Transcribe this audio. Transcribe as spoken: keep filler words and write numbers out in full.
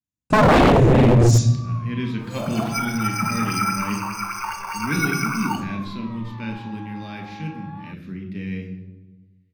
Things. It is a couples-only party, right? Really, you have someone special in your life, shouldn't every day?